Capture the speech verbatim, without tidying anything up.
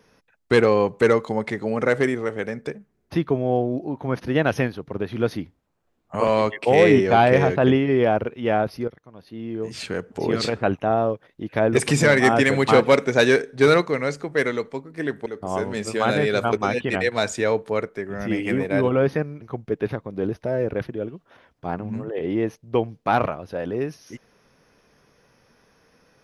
Pero, pero como que como un referee referente. Sí, como, como estrella en ascenso, por decirlo así. Porque Ok, llegó y cada ok, vez ha ok. salido y ha, y ha sido reconocido, Hijo de ha sido pucha. resaltado y cada vez lo Es que ese ponen man más, tiene mucho más. aporte. O sea, yo, yo no lo conozco, pero lo poco que le, por lo que ustedes No, el man mencionan y es las una fotos ya tiene máquina. demasiado aporte, weón, en Sí, y vos general. lo ves en competencia cuando él está de referee o algo, pan, uno Ujú. le y es Don Parra, o sea, él es